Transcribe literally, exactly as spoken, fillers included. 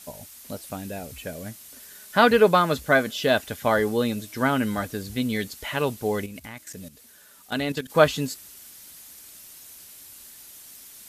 Well, let's find out, shall we? How did Obama's private chef, Tafari Williams, drown in Martha's Vineyard's paddleboarding accident? Unanswered questions